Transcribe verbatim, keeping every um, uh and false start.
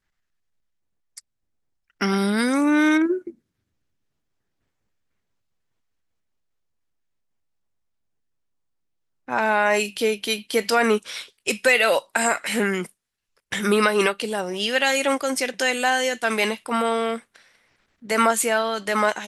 Ah, ay, qué, qué, qué tuani. Y pero ah, me imagino que la vibra de ir a un concierto de Eladio también es como demasiado, demasiado.